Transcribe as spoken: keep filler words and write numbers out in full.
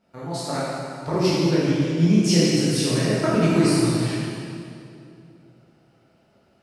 la nostra procedura di inizializzazione, è proprio di questo